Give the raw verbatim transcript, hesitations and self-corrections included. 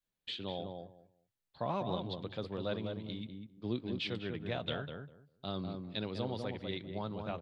problems because we're letting him eat gluten and sugar together. Um, and it was almost like if he ate one without